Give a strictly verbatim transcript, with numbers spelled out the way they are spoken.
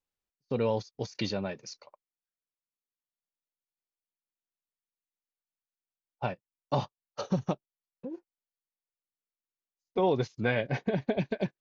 それはお、お好きじゃないですか？はい。あ、そうですね。